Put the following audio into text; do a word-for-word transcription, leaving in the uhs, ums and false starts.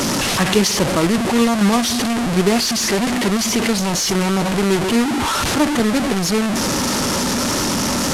Aquesta pel·lícula mostra diverses característiques del cinema primitiu, però també present